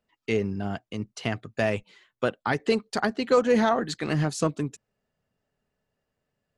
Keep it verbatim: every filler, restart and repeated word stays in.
in uh, in Tampa Bay. But I think I think O J Howard is going to have something to